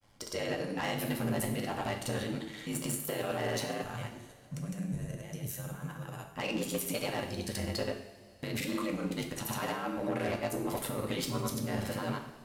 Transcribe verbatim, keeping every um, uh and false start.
Der eine von seinen Mitarbeiterinnen ist, ist äh, und dann äh, die Firma, aber eigentlich ist der, der die Dritte, wenn Spielkollegen und nicht bezahlt haben oder er so oft vor Gericht muss mit der Firma.